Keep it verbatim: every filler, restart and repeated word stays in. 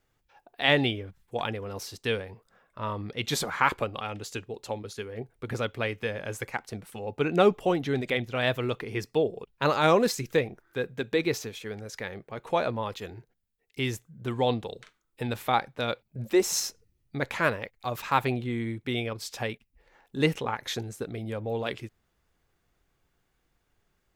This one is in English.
any of what anyone else is doing. Um, it just so happened that I understood what Tom was doing because I played the, as the captain before, but at no point during the game did I ever look at his board. And I honestly think that the biggest issue in this game, by quite a margin, is the rondel, in the fact that this mechanic of having you being able to take little actions that mean you're more likely